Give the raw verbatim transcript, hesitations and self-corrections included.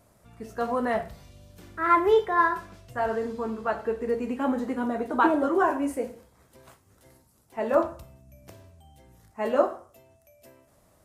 किसका फोन है? आरवी का। सारा दिन फोन पे बात करती रहती, दिखा मुझे दिखा, मैं भी तो बात करूँ आरवी से। Hello hello